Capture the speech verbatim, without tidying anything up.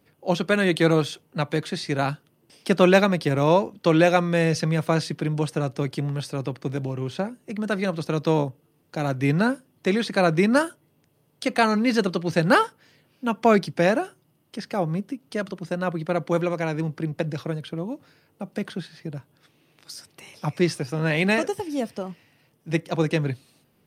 όσο πέρναγε ο καιρός να παίξω σειρά. Και το λέγαμε καιρό, το λέγαμε σε μια φάση πριν μπω στρατό και ήμουν στο στρατό που το δεν μπορούσα. Εκεί μετά βγαίνω από το στρατό καραντίνα, τελείωσε η καραντίνα και κανονίζεται από το πουθενά να πάω εκεί πέρα και σκάω μύτη και από το πουθενά από εκεί πέρα που έβλεπα κανένα μου πριν πέντε χρόνια, ξέρω εγώ, να παίξω σε σειρά. Πόσο τέλειο. Απίστευτο, ναι. Είναι... Πότε θα βγει αυτό? Δε... Από Δεκέμβρη.